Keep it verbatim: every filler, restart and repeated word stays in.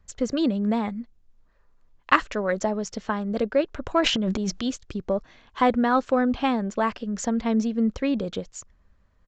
his meaning then. Afterwards I was to find that a great proportion of these beast people had malformed hands lacking sometimes even three digits.